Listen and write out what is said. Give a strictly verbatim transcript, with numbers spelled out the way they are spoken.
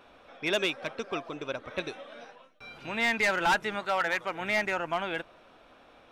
நிலைமை கட்டுக்குள் கொண்டு வரப்பட்டது. முனியாண்டி அவர்கள் அதிமுகவோட வேட்பாளர் முனியாண்டி அவர்கள் மனு